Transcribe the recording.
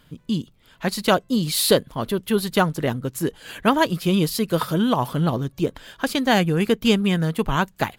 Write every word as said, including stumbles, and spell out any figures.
益，还是叫益盛，就就是这样子两个字。然后它以前也是一个很老很老的店，它现在有一个店面呢，就把它改